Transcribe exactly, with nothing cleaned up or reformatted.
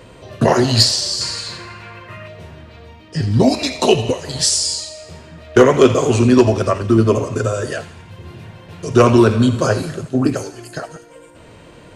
país, el único país, estoy hablando de Estados Unidos porque también estoy viendo la bandera de allá, estoy hablando de mi país, República Dominicana,